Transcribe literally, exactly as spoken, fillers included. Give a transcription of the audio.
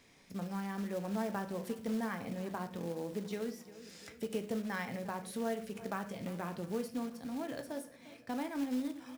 ممنوع يعملوا، ممنوع يبعتوا. فيك تمنعي انه يبعتوا فيديوز، فيك تمنعي انه يبعتوا صور، فيك تبعتي انه يبعتوا فويس نوتس. انه هول القصص كمان مهمين.